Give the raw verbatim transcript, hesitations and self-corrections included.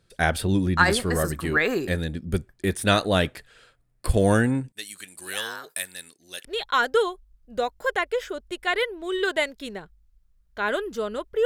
Absolutely do this for barbecue. Great. And then, but it's not like corn that you can grill and then let. আপনি আদৌ দক্ষতাকে সত্যিকারের মূল্য দেন কিনা? কারণ জনপ্রিয়